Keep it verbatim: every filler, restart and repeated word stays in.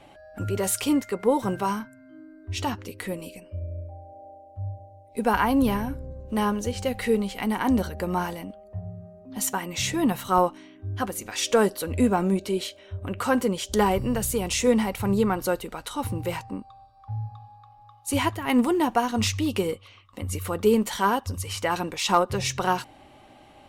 und wie das Kind geboren war, starb die Königin. Über ein Jahr nahm sich der König eine andere Gemahlin. Es war eine schöne Frau, aber sie war stolz und übermütig und konnte nicht leiden, dass sie an Schönheit von jemand sollte übertroffen werden. Sie hatte einen wunderbaren Spiegel. Wenn sie vor den trat und sich darin beschaute, sprach: